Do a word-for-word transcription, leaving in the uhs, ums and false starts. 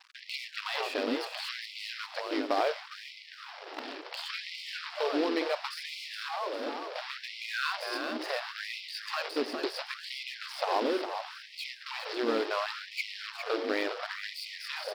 At least like Q five. For warming up solid. And times the times solid. zero point nine per gram.